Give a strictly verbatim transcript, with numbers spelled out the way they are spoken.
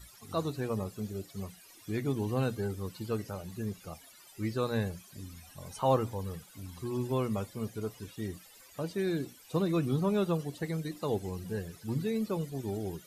아까도 제가 말씀드렸지만 외교 노선에 대해서 지적이 잘 안 되니까 의전에 음. 어, 사활을 거는 음. 그걸 말씀을 드렸듯이 사실 저는 이건 윤석열 정부 책임도 있다고 보는데 문재인 정부도